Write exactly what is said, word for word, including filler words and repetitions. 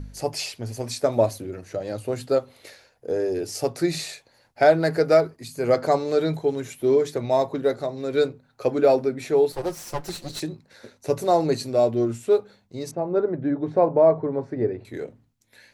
Satış, mesela satıştan bahsediyorum şu an. Yani sonuçta e, satış her ne kadar işte rakamların konuştuğu, işte makul rakamların kabul aldığı bir şey olsa da satış için, satın alma için daha doğrusu insanların bir duygusal bağ kurması gerekiyor.